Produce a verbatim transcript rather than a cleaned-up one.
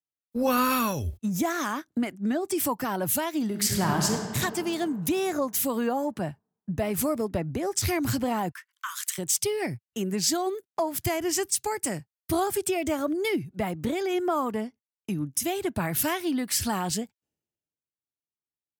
Wauw! Ja, met multivocale Varilux glazen gaat er weer een wereld voor u open. Bijvoorbeeld bij beeldschermgebruik, achter het stuur, in de zon of tijdens het sporten. Profiteer daarom nu bij Brillen in Mode. Uw tweede paar Varilux glazen